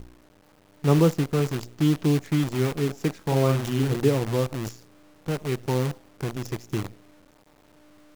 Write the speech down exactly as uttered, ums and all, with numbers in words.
Number sequence is T two three zero eight six four one G and date of birth is third April twenty sixteen.